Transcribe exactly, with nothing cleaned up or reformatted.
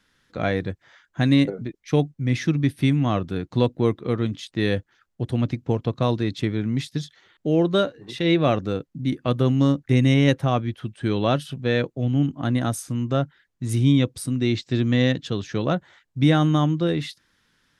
ayrı. Hani Evet. bi- çok meşhur bir film vardı. Clockwork Orange diye. Otomatik Portakal diye çevrilmiştir. Orada Hı hı. şey vardı. Bir adamı deneye tabi tutuyorlar ve onun hani aslında zihin yapısını değiştirmeye çalışıyorlar. Bir anlamda işte